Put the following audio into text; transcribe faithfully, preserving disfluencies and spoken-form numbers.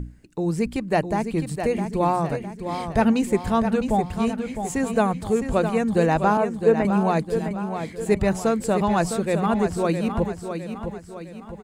aux équipes d'attaque du territoire. Parmi ces trente-deux pompiers, six d'entre eux proviennent de la base de Maniwaki. Ces personnes seront assurément déployées pour